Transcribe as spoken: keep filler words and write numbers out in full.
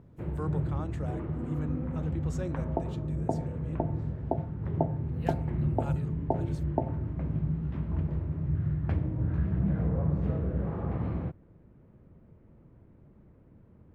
verbal contract, even other people saying that they should do this, you know what I mean? Yeah. I don't know. I just...